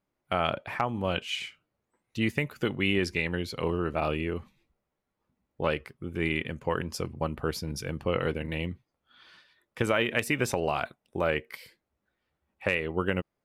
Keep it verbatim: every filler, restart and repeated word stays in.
uh, how much do you think that we as gamers overvalue like the importance of one person's input or their name? Because I, I see this a lot. Like, hey, we're gonna